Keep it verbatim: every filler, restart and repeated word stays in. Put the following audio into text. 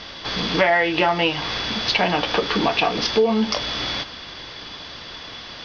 Very yummy. Let's try not to put too much on the spoon.